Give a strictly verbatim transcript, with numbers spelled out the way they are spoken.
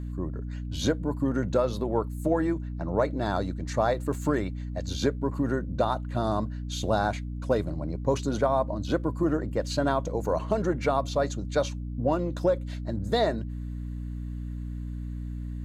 ZipRecruiter. ZipRecruiter does the work for you, and right now you can try it for free at ZipRecruiter.com slash Klavan. When you post a job on ZipRecruiter, it gets sent out to over one hundred job sites with just one click, and then